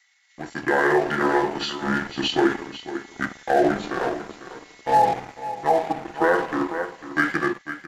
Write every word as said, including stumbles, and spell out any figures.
with the dial here on the screen, just like, just like we always have. Um, now from the tractor, making it, making